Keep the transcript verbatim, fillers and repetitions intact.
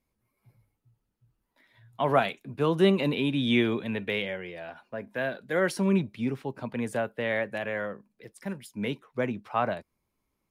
All right, building an A D U in the Bay Area, like that, there are so many beautiful companies out there that are, it's kind of just make ready product.